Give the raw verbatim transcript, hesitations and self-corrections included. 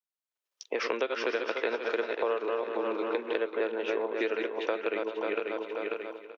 Шунда кеше рәхәтләнеп кереп карарлар, бүгенге көн таләпләренә җавап бирерлек театр юк.